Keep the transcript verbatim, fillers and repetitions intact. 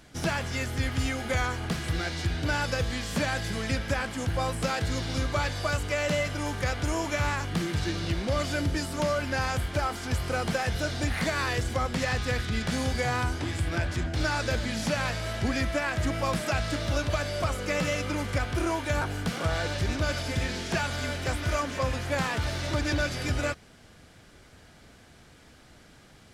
Если вьюга, значит надо бежать, улетать, уползать, уплывать поскорей друг от друга. Мы же не можем безвольно, оставшись страдать, задыхаясь в объятиях недуга. И значит надо бежать, улетать, уползать, уплывать поскорей друг от друга. Поодиночке лишь жарким костром полыхать, в одиночке дрожать.